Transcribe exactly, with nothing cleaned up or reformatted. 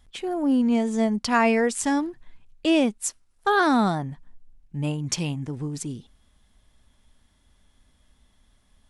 Chewing isn't tiresome. It's fun, maintained the Woozy.